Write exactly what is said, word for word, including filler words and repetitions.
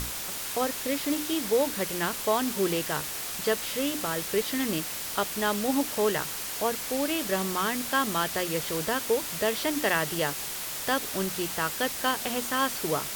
और कृष्ण की वो घटना कौन भूलेगा, जब श्री बालकृष्ण ने अपना मुँह खोला और पूरे ब्रह्मांड का माता यशोदा को दर्शन करा दिया, तब उनकी ताकत का एहसास हुआ।